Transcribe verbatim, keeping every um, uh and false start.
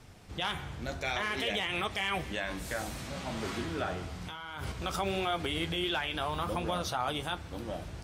Dạ. Nó cao. À cái vàng. vàng nó cao. Vàng cao, nó không bị dính lầy. À nó không bị đi lầy đâu, nó Đúng không rồi. có sợ gì hết. Đúng rồi.